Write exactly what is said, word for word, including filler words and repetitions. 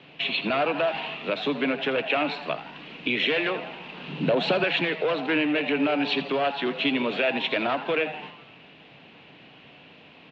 naroda za sudbinu čovečanstva i želju da u sadašnjoj ozbiljnoj međunarodnoj situaciji učinimo zajedničke napore